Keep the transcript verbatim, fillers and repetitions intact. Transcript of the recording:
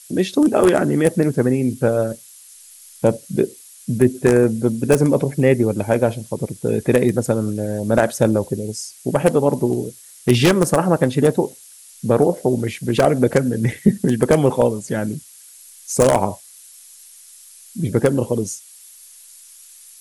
مش طويل قوي يعني مية واتنين وتمانين. ف ف ب- بت... ب... لازم بقى تروح نادي ولا حاجة عشان خاطر ت- تلاقي مثلا ملاعب سلة وكده بس. وبحب برضو الجيم بصراحة، ما كانش ليا تقل، بروح ومش مش عارف بكمل مش بكمل خالص يعني الصراحة، مش بكمل خالص.